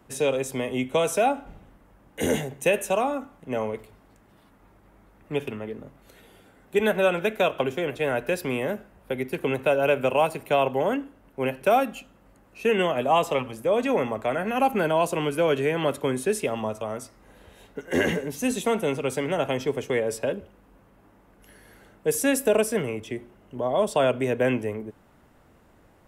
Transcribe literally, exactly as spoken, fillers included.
يصير اسمه إيكوسا تترا نويك مثل ما قلنا. قلنا احنا نتذكر قبل شوي حكينا على التسمية، فقلت لكم نحتاج على ذرات الكربون ونحتاج شنو نوع الآصرة المزدوجة وين ما كان. احنا عرفنا ان الآصرة المزدوجة هي اما تكون سيس يا اما ترانس. السيس شلون تنرسم هنا؟ خلينا نشوفها شوية اسهل. السيس ترسم هيجي باعوا صاير بيها بندنج